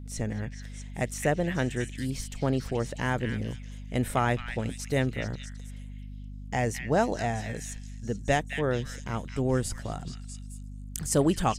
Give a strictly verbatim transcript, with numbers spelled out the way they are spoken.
Center at seven hundred East twenty-fourth Avenue in Five Points, Denver, as well as the Beckworth Outdoors Club. So we talk